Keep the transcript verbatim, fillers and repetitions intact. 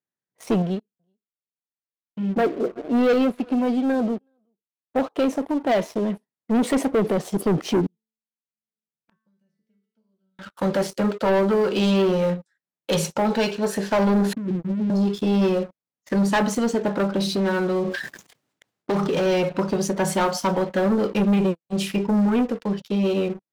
seguir. Hum. Mas, e aí eu fico imaginando por que isso acontece, né? Não sei se acontece contigo. Acontece o tempo todo e esse ponto aí que você falou no final de que você não sabe se você está procrastinando porque, é, porque você está se auto-sabotando, eu me identifico muito porque